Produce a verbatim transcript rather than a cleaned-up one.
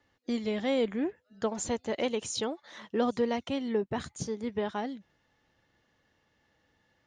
Il est réélu dans cette élection, lors de laquelle le Parti libéral gagne.